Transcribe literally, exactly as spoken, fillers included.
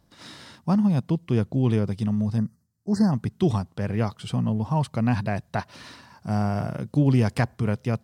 Vanhoja tuttuja kuulijoitakin on muuten useampi tuhat per jakso. Se on ollut hauska nähdä, että ää, kuulijakäppyrät